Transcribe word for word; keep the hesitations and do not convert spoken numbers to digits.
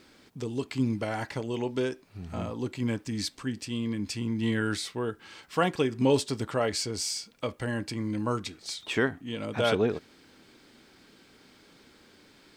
the looking back a little bit, mm-hmm. uh, looking at these preteen and teen years where, frankly, most of the crisis of parenting emerges. Sure. You know, that, absolutely.